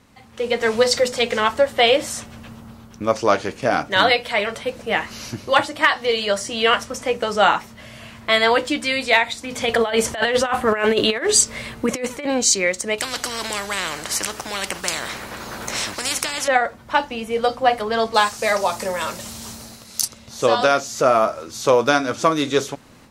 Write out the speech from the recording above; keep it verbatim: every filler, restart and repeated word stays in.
They get their whiskers taken off their face. Not like a cat. Not like a cat. You don't take, yeah. You watch the cat video, you'll see you're not supposed to take those off. And then what you do is you actually take a lot of these feathers off around the ears with your thinning shears to make them look a little more round, so they look more like a bear. When these guys are puppies, they look like a little black bear walking around. So, so that's, uh, so then if somebody just